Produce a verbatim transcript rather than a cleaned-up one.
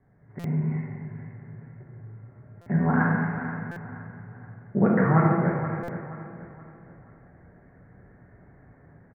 things. And last, what conflicts